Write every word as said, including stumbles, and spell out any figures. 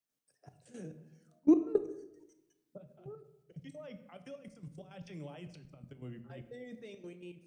I feel like I feel like some flashing lights or something would be I pretty. do think we need